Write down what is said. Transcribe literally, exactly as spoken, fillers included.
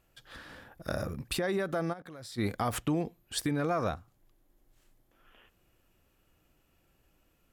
Ε, ποια η αντανάκλαση αυτού στην Ελλάδα?